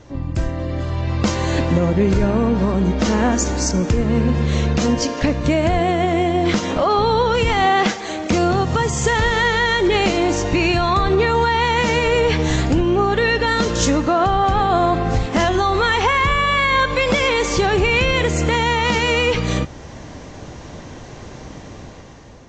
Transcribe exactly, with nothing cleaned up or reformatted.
너를 영원히 가슴 속에 간직할게. Oh yeah, goodbye sadness, be on your way. 눈물을 감추고 hello my happiness, you're here to stay.